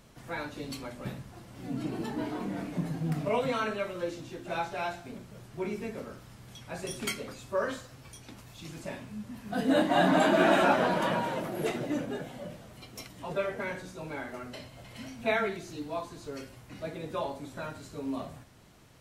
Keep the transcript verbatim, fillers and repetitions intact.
Profound change in my friend. Early on in their relationship, Josh asked me, what do you think of her? I said two things. First, she's a ten. I'll bet her parents are still married, aren't they? Carrie, you see, walks this earth like an adult whose parents are still in love.